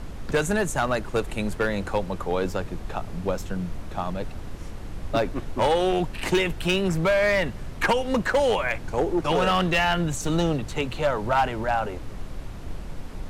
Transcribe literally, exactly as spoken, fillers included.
Doesn't it sound like Cliff Kingsbury and Colt McCoy is like a co- Western comic? Like, oh, Cliff Kingsbury and Colt McCoy Colt going on down to the saloon to take care of Roddy Rowdy.